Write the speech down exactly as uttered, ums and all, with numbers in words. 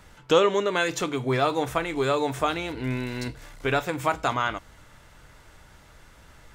Todo el mundo me ha dicho que cuidado con Fanny, cuidado con Fanny, mmm, pero hacen falta manos.